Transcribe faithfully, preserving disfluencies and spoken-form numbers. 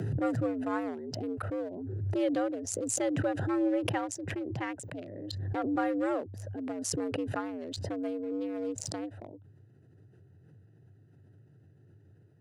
Both were violent and cruel. Theodotus is said to have hung recalcitrant taxpayers up by ropes above smoky fires till they were nearly stifled.